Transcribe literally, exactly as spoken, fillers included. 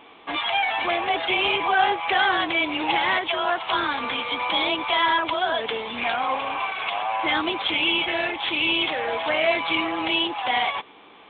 When the deed was done and you had your fun, did you think I wouldn't know? Tell me, cheater, cheater, where'd you meet that